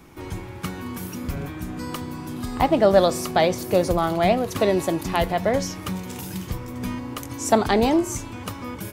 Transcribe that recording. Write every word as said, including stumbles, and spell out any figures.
I think a little spice goes a long way. Let's put in some Thai peppers, some onions,